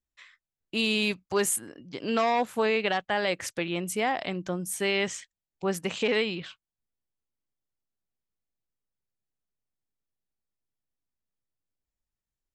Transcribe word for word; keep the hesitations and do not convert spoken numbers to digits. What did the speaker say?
y pues no fue grata la experiencia, entonces pues dejé de ir.